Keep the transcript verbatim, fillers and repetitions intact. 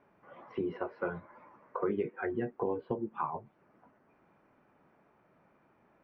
事實上佢亦係一個蘇跑